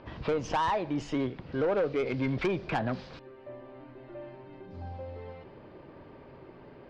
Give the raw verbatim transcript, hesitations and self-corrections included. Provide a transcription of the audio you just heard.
Pensai, dissi loro che impiccano.